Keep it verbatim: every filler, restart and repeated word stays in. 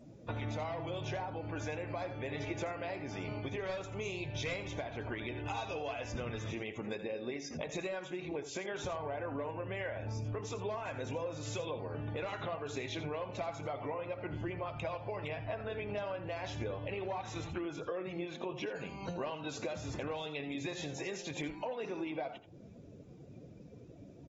Guitar Will Travel, presented by Vintage Guitar Magazine, with your host, me, James Patrick Regan, otherwise known as Jimmy from the Deadlies. And today I'm speaking with singer-songwriter Rome Ramirez from Sublime, as well as his solo work. In our conversation, Rome talks about growing up in Fremont, California, and living now in Nashville, and he walks us through his early musical journey. Rome discusses enrolling in Musicians Institute, only to leave after